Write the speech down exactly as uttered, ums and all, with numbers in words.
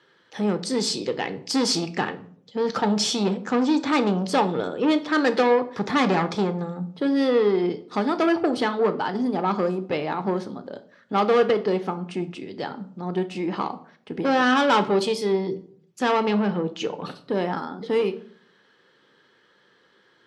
很有窒息的感窒息感，就是空气空气太凝重了，因为他们都不太聊天呢、啊，就是好像都会互相问吧，就是你要不要喝一杯啊或者什么的，然后都会被对方拒绝这样，然后就句号就变。对啊，他老婆其实在外面会喝酒。对啊，所以